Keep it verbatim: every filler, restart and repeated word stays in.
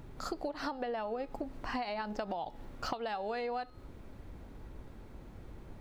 คือกูทำไปแล้วเว้ยกูพยายามจะบอกเขาแล้วเว้ยว่า